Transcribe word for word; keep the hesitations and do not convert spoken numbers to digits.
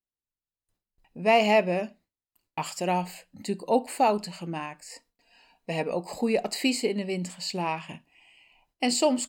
Wij hebben achteraf natuurlijk ook fouten gemaakt. We hebben ook goede adviezen in de wind geslagen. En soms